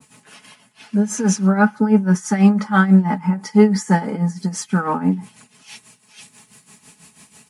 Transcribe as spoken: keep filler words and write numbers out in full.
This is roughly the same time that Hattusa is destroyed.